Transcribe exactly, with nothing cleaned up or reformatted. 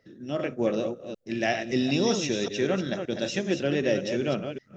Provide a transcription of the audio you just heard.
no recuerdo, la, el negocio de Chevron, la explotación petrolera de Chevron